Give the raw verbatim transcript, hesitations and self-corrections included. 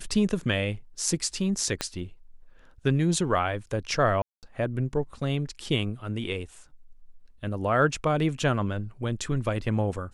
fifteenth of May, sixteen sixty, the news arrived that Charles had been proclaimed king on the eighth, and a large body of gentlemen went to invite him over.